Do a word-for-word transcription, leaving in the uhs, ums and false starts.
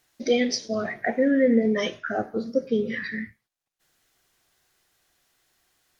the dance floor, everyone in the nightclub was looking at her.